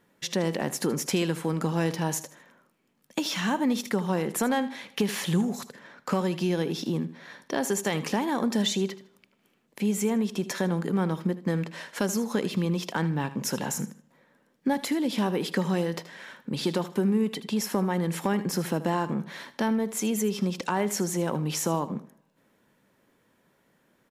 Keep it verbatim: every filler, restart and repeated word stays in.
gestellt, als du ins Telefon geheult hast. Ich habe nicht geheult, sondern geflucht, korrigiere ich ihn. Das ist ein kleiner Unterschied. Wie sehr mich die Trennung immer noch mitnimmt, versuche ich mir nicht anmerken zu lassen. Natürlich habe ich geheult, mich jedoch bemüht, dies vor meinen Freunden zu verbergen, damit sie sich nicht allzu sehr um mich sorgen.